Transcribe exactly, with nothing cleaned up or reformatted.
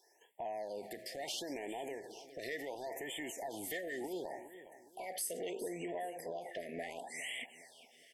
Uh, depression and other behavioral health issues are very real. Absolutely, you are correct on that.